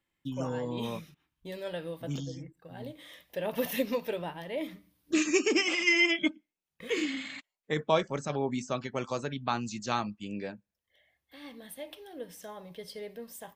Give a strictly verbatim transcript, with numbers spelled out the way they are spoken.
Quali? Lo Io non l'avevo fatto per gli squali, bellissimo. però potremmo provare. E poi forse avevo visto anche qualcosa di bungee jumping. Eh, ma sai che non lo so, mi piacerebbe un sacco